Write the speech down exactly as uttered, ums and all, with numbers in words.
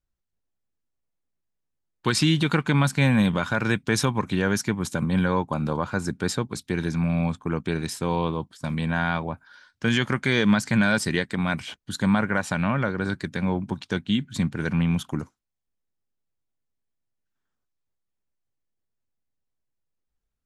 Pues sí, yo creo que más que en bajar de peso, porque ya ves que pues también luego cuando bajas de peso, pues pierdes músculo, pierdes todo, pues también agua. Entonces yo creo que más que nada sería quemar, pues quemar grasa, ¿no? La grasa que tengo un poquito aquí, pues sin perder mi músculo.